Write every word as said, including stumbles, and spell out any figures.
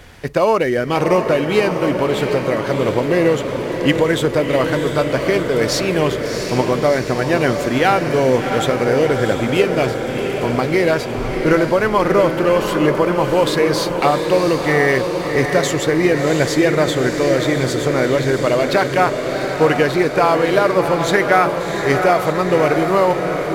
Esta hora y además rota el viento y por eso están trabajando los bomberos y por eso están trabajando tanta gente, vecinos, como contaban esta mañana, enfriando los alrededores de las viviendas con mangueras, pero le ponemos rostros, le ponemos voces a todo lo que está sucediendo en la sierra, sobre todo allí en esa zona del Valle de Parabachasca, porque allí está Abelardo Fonseca, está Fernando Barrionuevo.